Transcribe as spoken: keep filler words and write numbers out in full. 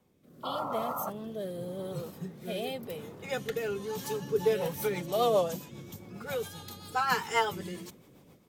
Ain't that some love? Hey, baby. You gotta put that on YouTube, put that yes, on Facebook. Lord. Crystal, five Avenue.